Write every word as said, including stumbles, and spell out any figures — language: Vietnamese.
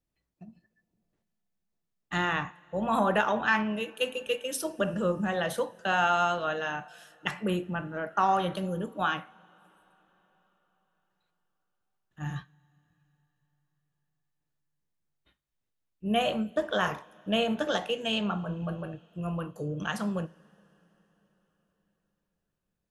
À, ủa mà hồi đó ông ăn cái cái cái cái cái suất bình thường hay là suất ờ, gọi là đặc biệt mà to dành cho người nước ngoài? À, nem tức là nem tức là cái nem mà mình mình mình mà mình cuộn lại xong mình